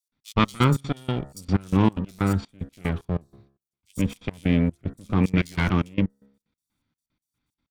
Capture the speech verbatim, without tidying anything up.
و بحث زنا یه بحثی که خب بیشترین فکر میکنم نگرانی